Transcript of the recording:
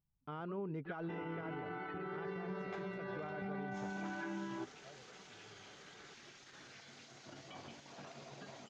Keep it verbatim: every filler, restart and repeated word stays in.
आनो निकाल्ने कार्य आँखा चिकित्सकद्वारा गरिन्छ।